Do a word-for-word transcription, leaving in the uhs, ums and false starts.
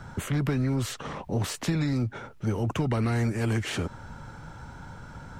Filipe News of stealing the October ninth election.